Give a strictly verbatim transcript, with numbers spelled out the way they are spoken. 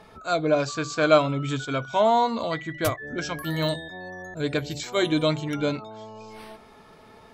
Ah voilà, c'est celle-là, on est obligé de se la prendre. On récupère le champignon avec la petite feuille dedans qui nous donne